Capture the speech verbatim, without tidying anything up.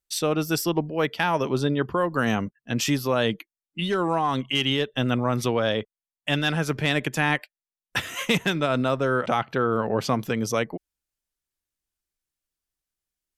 so does this little boy Cal that was in your program. And she's like, you're wrong, idiot, and then runs away and then has a panic attack. And another doctor or something is like,